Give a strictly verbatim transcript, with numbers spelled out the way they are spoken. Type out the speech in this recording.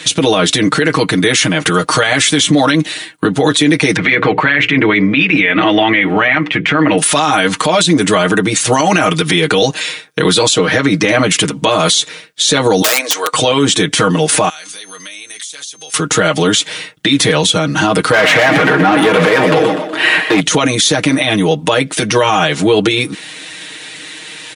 Hospitalized in critical condition after a crash this morning. Reports indicate the vehicle crashed into a median along a ramp to Terminal five, causing the driver to be thrown out of the vehicle. There was also heavy damage to the bus. Several lanes were closed at Terminal five. They remain accessible for travelers. Details on how the crash happened are not yet available. The twenty-second annual Bike the Drive will be